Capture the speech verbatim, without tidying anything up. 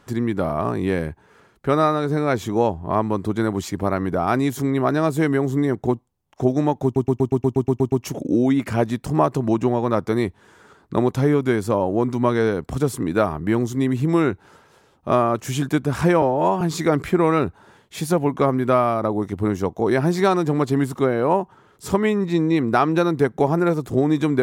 드립니다. 예. 편안하게 생각하시고 한번 도전해 보시기 바랍니다. 안희숙님, 안녕하세요. 명숙님, 고, 고구마, 고, 고, 고, 고, 고, 고, 고, 고추, 오이, 가지, 토마토 모종하고 났더니 너무 타이어드해서 원두막에 퍼졌습니다. 명숙님이 힘을 아, 주실 듯 하여 한 시간 피로를 씻어볼까 합니다. 라고 이렇게 보내주셨고, 예, 한 시간은 정말 재밌을 거예요. 서민지님, 남자는 됐고 하늘에서 돈이 좀